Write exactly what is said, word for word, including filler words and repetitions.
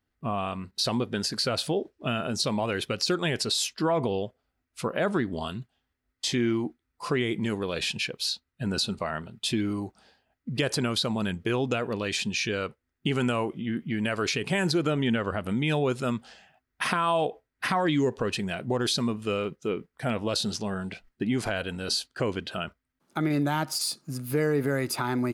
Um, some have been successful uh, and some others, but certainly it's a struggle for everyone to create new relationships in this environment, to get to know someone and build that relationship, even though you you never shake hands with them, you never have a meal with them. How how are you approaching that? What are some of the the kind of lessons learned that you've had in this COVID time? I mean, that's very, very timely